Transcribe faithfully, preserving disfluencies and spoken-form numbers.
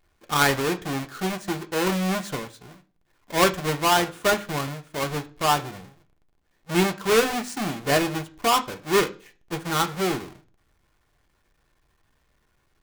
either to increase his own resources or to provide fresh ones for his progeny. We clearly see that it is profit rich, if not holy.